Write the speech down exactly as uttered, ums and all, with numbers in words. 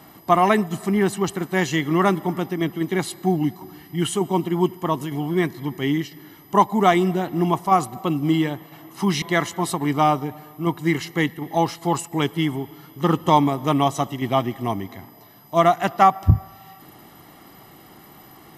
para além de definir a sua estratégia ignorando completamente o interesse público e o seu contributo para o desenvolvimento do país, procura ainda, numa fase de pandemia, fugir à responsabilidade no que diz respeito ao esforço coletivo de retoma da nossa atividade económica. Ora, a TAP